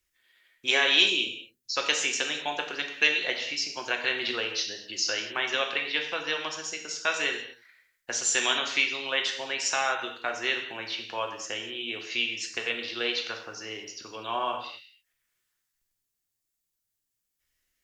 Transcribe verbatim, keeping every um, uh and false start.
E aí, só que assim, você não encontra, por exemplo, creme, é difícil encontrar creme de leite, né, disso aí, mas eu aprendi a fazer umas receitas caseiras. Essa semana eu fiz um leite condensado caseiro com leite em pó desse aí, eu fiz creme de leite para fazer estrogonofe.